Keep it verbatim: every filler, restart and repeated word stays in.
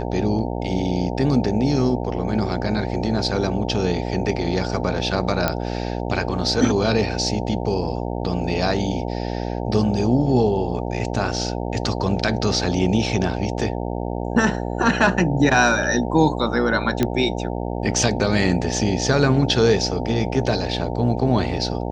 de Perú, y tengo entendido, por lo menos acá en Argentina se habla mucho de gente que viaja para allá para, para conocer lugares así tipo donde hay, donde hubo estas, estos contactos alienígenas, ¿viste? Ya, el Cusco seguro, Machu Picchu. Exactamente, sí, se habla mucho de eso. ¿Qué, qué tal allá? ¿Cómo, cómo es eso?